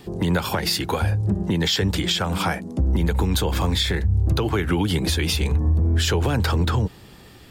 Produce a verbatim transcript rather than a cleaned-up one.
您的坏习惯、您的身体伤害、您的工作方式都会如影随形，手腕疼痛